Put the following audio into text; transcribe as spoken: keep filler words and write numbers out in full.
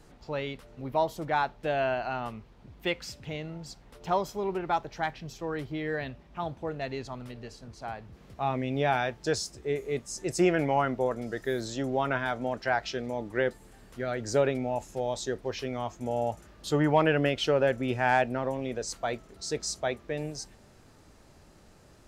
plate. We've also got the um, fixed pins. Tell us a little bit about the traction story here and how important that is on the mid-distance side. I mean, yeah, it just it, it's it's even more important because you want to have more traction, more grip. You're exerting more force. You're pushing off more. So we wanted to make sure that we had not only the spike six spike pins,